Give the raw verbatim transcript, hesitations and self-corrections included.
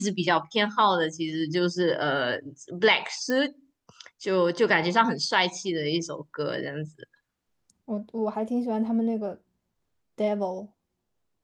实比较偏好的其实就是呃 Black 是就就感觉上很帅气的一首歌这样子。我我还挺喜欢他们那个 Devil。